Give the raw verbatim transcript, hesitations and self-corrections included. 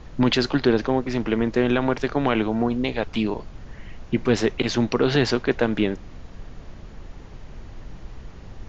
Muchas culturas como que simplemente ven la muerte como algo muy negativo y pues e- es un proceso que también